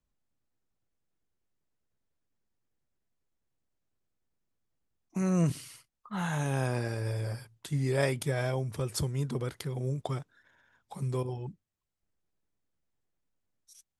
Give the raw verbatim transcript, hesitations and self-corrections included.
Mm, eh, ti direi che è un falso mito perché comunque quando